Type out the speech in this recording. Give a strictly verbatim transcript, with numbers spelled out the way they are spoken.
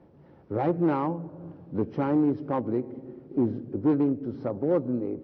Right now, the Chinese public is willing to subordinate